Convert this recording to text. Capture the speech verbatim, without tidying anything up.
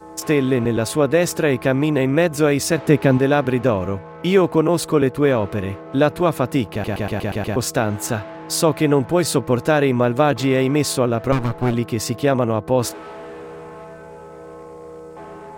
stelle nella sua destra e cammina in mezzo ai sette candelabri d'oro. Io conosco le tue opere, la tua fatica, costanza. So che non puoi sopportare i malvagi e hai messo alla prova quelli che si chiamano apostoli.